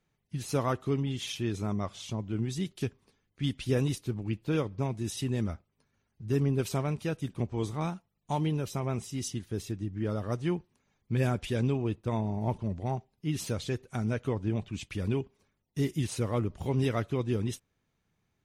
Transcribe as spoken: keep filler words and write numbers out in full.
Il sera commis chez un marchand de musique, puis pianiste-bruiteur dans des cinémas. Dès mille neuf cent vingt-quatre, il composera. En mille neuf cent vingt-six, il fait ses débuts à la radio, mais un piano étant encombrant, il s'achète un accordéon touche-piano et il sera le premier accordéoniste.